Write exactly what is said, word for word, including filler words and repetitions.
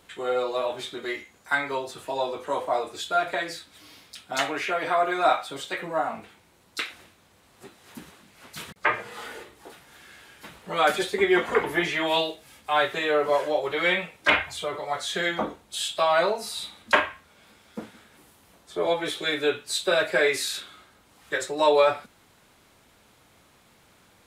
which will obviously be angled to follow the profile of the staircase. And I'm going to show you how I do that, so stick around. Right, just to give you a quick visual idea about what we're doing. So I've got my two stiles. So obviously the staircase gets lower